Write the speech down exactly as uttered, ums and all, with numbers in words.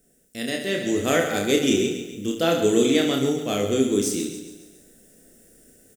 এনেতে বুঢ়াৰ আগেদিয়ে দুটা গৰলীয়া মানুহ পাৰ হৈ গৈছিল।